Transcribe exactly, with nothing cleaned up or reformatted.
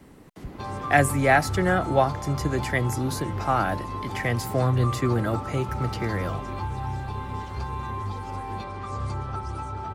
As the astronaut walked into the translucent pod, it transformed into an opaque material.